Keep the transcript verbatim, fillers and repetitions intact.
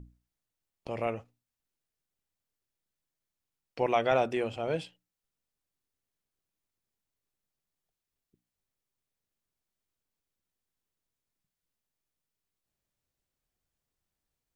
Todo raro. Por la cara, tío, ¿sabes?